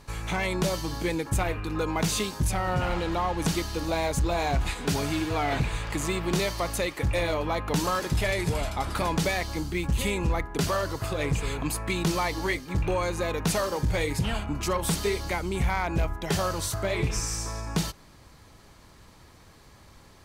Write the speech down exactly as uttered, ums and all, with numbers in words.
I ain't never been the type to let my cheek turn and always get the last laugh when he learned. Cause even if I take a L like a murder case, I come back and be king like the burger place. I'm speeding like Rick, you boys at a turtle pace. Dro stick got me high enough to hurdle space.